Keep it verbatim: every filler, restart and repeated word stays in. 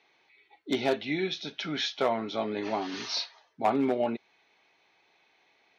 He had used the two stones only once, one morning.